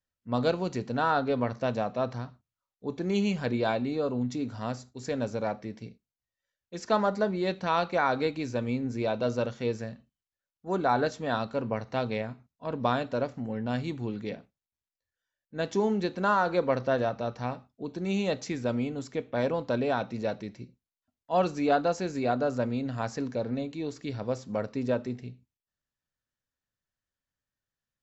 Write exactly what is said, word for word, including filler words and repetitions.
مگر وہ جتنا آگے بڑھتا جاتا تھا اتنی ہی ہریالی اور اونچی گھاس اسے نظر آتی تھی۔ اس کا مطلب یہ تھا کہ آگے کی زمین زیادہ زرخیز ہے۔ وہ لالچ میں آ کر بڑھتا گیا اور بائیں طرف مڑنا ہی بھول گیا۔ نچوم جتنا آگے بڑھتا جاتا تھا اتنی ہی اچھی زمین اس کے پیروں تلے آتی جاتی تھی اور زیادہ سے زیادہ زمین حاصل کرنے کی اس کی ہوس بڑھتی جاتی تھی۔